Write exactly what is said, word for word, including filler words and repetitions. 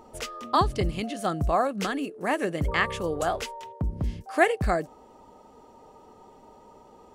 often hinges on borrowed money rather than actual wealth. Credit cards